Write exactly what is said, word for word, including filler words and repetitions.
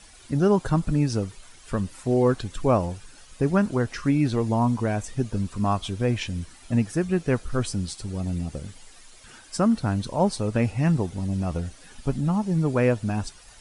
In little companies of from four to twelve, they went where trees or long grass hid them from observation, and exhibited their persons to one another. Sometimes also they handled one another, but not in the way of masked